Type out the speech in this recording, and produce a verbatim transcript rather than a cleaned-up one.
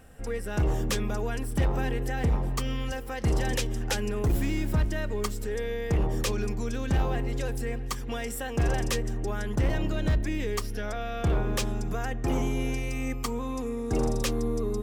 Remember one step at a time, mm, left at the journey. I know FIFA table stern. Olumgulula wa di jote, mwaisangalande. One day I'm gonna be a star. Bad people.